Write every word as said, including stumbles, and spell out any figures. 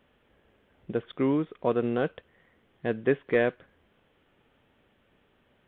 the screws or the nut at this gap